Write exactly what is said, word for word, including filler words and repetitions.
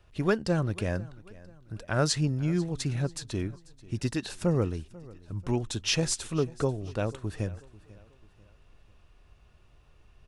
He went down again, and as he knew what he had to do, he did it thoroughly, and brought a chest full of gold out with him.